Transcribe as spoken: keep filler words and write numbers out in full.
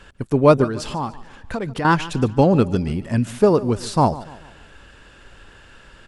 If the weather is hot, cut a gash to the bone of the meat and fill it with salt.